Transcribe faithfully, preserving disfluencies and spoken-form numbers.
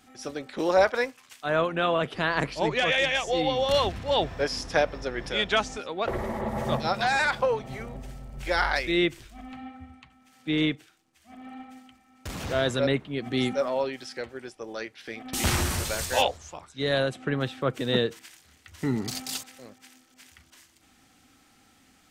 Is something cool happening? I don't know. I can't actually. Oh yeah, yeah, yeah, yeah! Whoa, whoa, whoa, whoa! This happens every time. The injustice. What? Oh. Uh, ow, you guy! Beep. Beep. Guys, I'm making it beep. Is that all you discovered? Is the light faint beep in the background? Oh fuck! Yeah, that's pretty much fucking it. Hmm.